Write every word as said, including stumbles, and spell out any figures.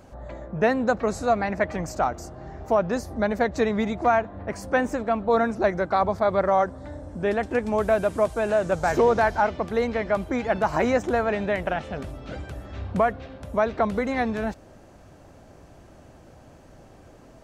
Then the process of manufacturing starts. For this manufacturing, we require expensive components like the carbon fiber rod, the electric motor, the propeller, the battery, so that our plane can compete at the highest level in the international. But while competing at international